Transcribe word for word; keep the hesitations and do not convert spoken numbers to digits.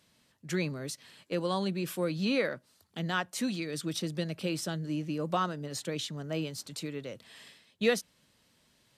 Dreamers. It will only be for a year and not two years, which has been the case under the, the Obama administration when they instituted it. U S